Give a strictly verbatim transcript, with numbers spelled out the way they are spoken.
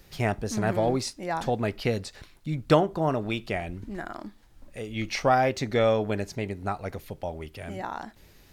campus. And mm-hmm. I've always yeah. told my kids, you don't go on a weekend. No. You try to go when it's maybe not like a football weekend. Yeah.